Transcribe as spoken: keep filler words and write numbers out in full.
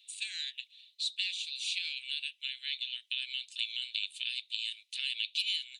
Third, special show, not at my regular bi-monthly Monday five p m time again,